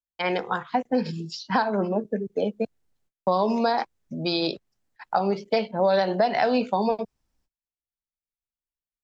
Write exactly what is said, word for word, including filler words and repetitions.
يعني حاسة إن الشعب المصري تافه، فهم بي أو مش تافه، هو غلبان قوي فهم